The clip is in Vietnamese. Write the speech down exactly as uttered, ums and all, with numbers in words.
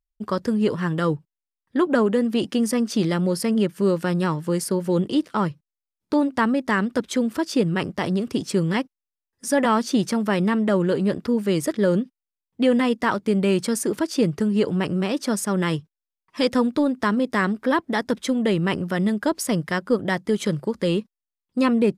có thương hiệu hàng đầu. Lúc đầu đơn vị kinh doanh chỉ là một doanh nghiệp vừa và nhỏ với số vốn ít ỏi. Tool tám mươi tám tập trung phát triển mạnh tại những thị trường ngách. Do đó chỉ trong vài năm đầu lợi nhuận thu về rất lớn. Điều này tạo tiền đề cho sự phát triển thương hiệu mạnh mẽ cho sau này. Hệ thống Tool tám mươi tám Club đã tập trung đẩy mạnh và nâng cấp sảnh cá cược đạt tiêu chuẩn quốc tế. Nhằm để